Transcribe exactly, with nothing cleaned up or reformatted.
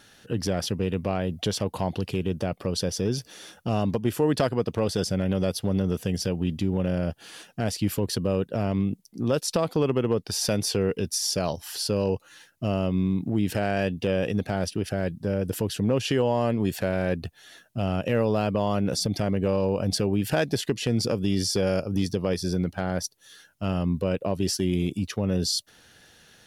exacerbated by just how complicated that process is. Um, but before we talk about the process, and I know that's one of the things that we do want to ask you folks about, um, let's talk a little bit about the sensor itself. So um, we've had, uh, in the past, we've had uh, the folks from Noshio on, we've had uh, Aerolab on some time ago. And so we've had descriptions of these, uh, of these devices in the past, um, but obviously each one is